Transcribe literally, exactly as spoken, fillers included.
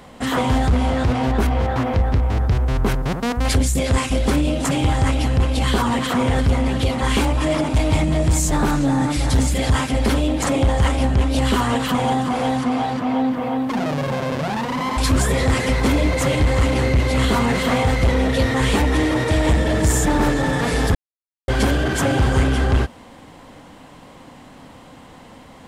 Twisted like a pigtail, I can make your heart feel. Gonna get my hair good at the end of the summer. Twisted like a pigtail, I can make your heart feel. Twisted like a pigtail, I can make your heart feel. Gonna get my hair good at the end of the summer. Pigtail, I can